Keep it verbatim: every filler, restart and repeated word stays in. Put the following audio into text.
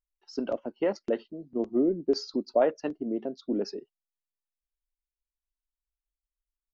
Es sind auf Verkehrsflächen nur Höhen bis zu zwei Zentimetern zulässig.